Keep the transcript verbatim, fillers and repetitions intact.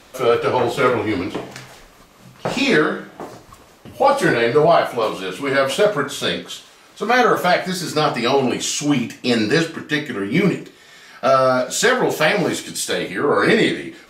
uh, to hold several humans. Here, what's her name? The wife loves this. We have separate sinks. As a matter of fact, this is not the only suite in this particular unit. Uh, several families could stay here, or any of the.